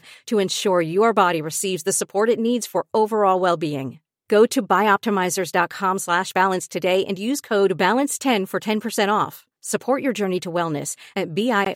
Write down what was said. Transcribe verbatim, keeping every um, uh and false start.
to ensure your body receives the support it needs for overall well-being. Go to bioptimizers.com slash balance today and use code balance ten for ten percent off. Support your journey to wellness at B I